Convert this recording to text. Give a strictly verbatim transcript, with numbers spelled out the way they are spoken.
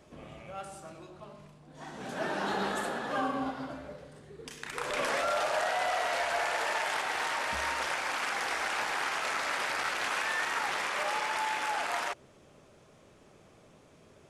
Yes, son will come.